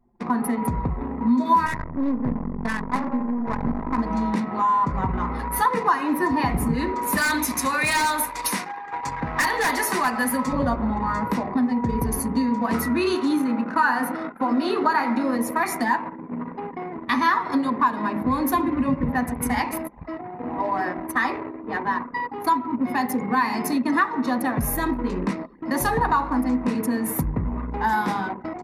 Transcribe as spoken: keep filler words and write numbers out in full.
content more than everyone, comedy, blah, blah, blah. Some people are into hair too. Some tutorials. I don't know, I just feel like there's a whole lot more for content creators to do, but it's really easy because for me, what I do is first step, I have a notepad on my phone. Some people don't prefer to text or type, yeah, that. Some people prefer to write, so you can have a jotter or something. There's something about content creators, uh,